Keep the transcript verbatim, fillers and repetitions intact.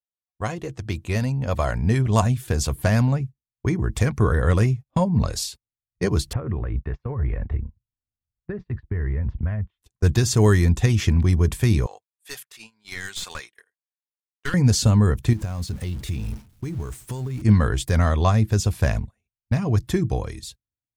Right at the beginning of our new life as a family, we were temporarily homeless. It was totally disorienting. This experience matched the disorientation we would feel fifteen years later. During the summer of two thousand eighteen, we were fully immersed in our life as a family, now with two boys.